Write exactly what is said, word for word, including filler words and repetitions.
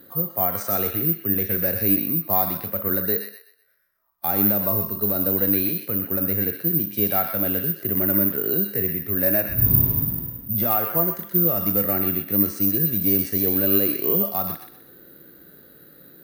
பாடசாலைகளில் பிள்ளைகள் வருகையும் பாதிக்கப்பட்டுள்ளது. ஐந்தாம் வகுப்புக்கு வந்தவுடனேயே பெண் குழந்தைகளுக்கு நிச்சயதார்த்தம் அல்லது திருமணம் என்று தெரிவித்துள்ளனர். யாழ்ப்பாணத்திற்கு அதிபர் ரணில் விக்ரமசிங்கே விஜயம் செய்ய உள்ள நிலையில் அது